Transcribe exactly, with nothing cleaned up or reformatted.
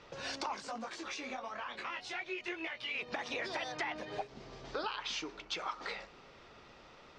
Tarzannak szüksége van ránk, hát segítünk neki! Megértetted? Lássuk csak!